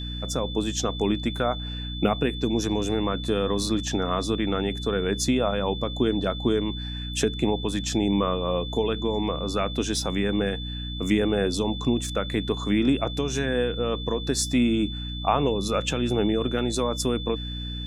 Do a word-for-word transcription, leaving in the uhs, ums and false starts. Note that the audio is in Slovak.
Opozičná politika, napriek tomu, že môžeme mať rozličné názory na niektoré veci, a ja opakujem, ďakujem všetkým opozičným kolegom za to, že sa vieme, vieme zomknúť v takejto chvíli. A to, že protesty, áno, začali sme my organizovať svoje protesty,